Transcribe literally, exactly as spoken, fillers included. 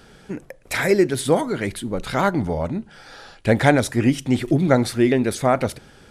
Teile des Sorgerechts übertragen worden, dann kann das Gericht nicht Umgangsregeln des Vaters